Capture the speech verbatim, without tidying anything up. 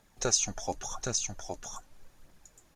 Notation propre. Notation propre.